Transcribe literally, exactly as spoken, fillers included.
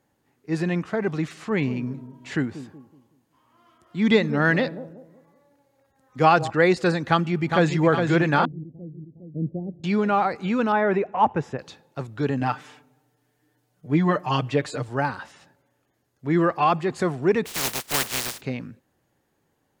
is an incredibly freeing truth. You didn't earn it. God's grace doesn't come to you because you are good enough. In fact, you and I, you and I are the opposite of good enough. We were objects of wrath. We were objects of ridicule before Jesus came.